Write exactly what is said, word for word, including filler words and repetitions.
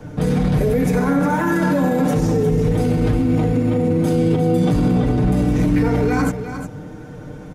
Every time I go to sleep,